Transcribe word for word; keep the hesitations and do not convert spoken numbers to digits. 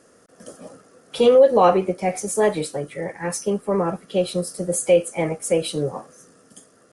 King would lobby the Texas legislature, asking for modifications to the state's annexation laws.